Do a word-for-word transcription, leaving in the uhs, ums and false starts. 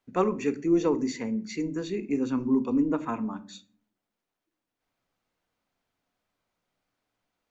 El principal objectiu és el disseny, síntesi i desenvolupament de fàrmacs.